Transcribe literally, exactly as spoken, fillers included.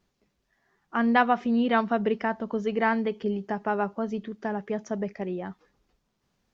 Andava a finire a un fabbricato così grande che gli tappava quasi tutta la piazza Beccaria.